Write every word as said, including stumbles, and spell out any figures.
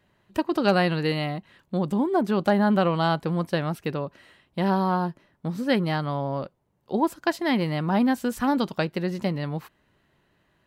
ったことがないのでね、もうどんな状態なんだろうなって思っちゃいますけど、いやー、もうすでにね、あの、大阪市内でね、マイナスさんどとか言ってる時点で、ね、もう、